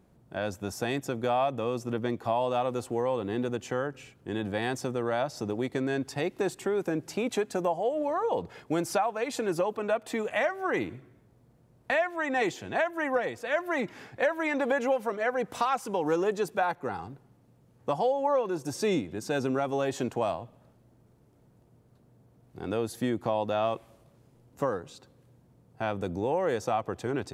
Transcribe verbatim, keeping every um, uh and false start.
as the saints of God, those that have been called out of this world and into the church in advance of the rest, so that we can then take this truth and teach it to the whole world when salvation is opened up to every, every nation, every race, every, every individual from every possible religious background. The whole world is deceived, it says in Revelation twelve. And those few called out first have the glorious opportunity